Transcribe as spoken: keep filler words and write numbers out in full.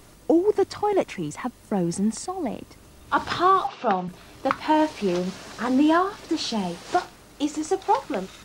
All the toiletries have frozen solid. Apart from the perfume and the aftershave. But is this a problem?